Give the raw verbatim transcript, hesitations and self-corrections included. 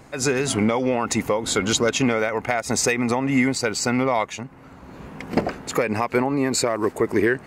As is, with no warranty, folks, so just let you know that we're passing savings on to you instead of sending it to auction. Let's go ahead and hop in on the inside real quickly here.